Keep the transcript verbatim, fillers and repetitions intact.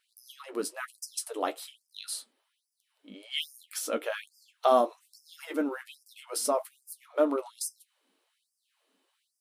he was never tested like he was. Yikes, okay. Um, even revealed he was suffering from memory loss